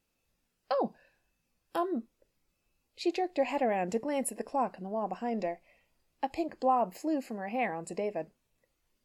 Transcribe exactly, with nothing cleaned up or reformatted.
Oh, um... She jerked her head around to glance at the clock on the wall behind her. A pink blob flew from her hair onto David.